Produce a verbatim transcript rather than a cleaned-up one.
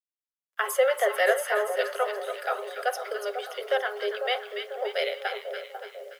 ასევე დაწერა საორკესტრო მუსიკა, მუსიკას ფილმებისთვის და რამდენიმე ოპერეტა.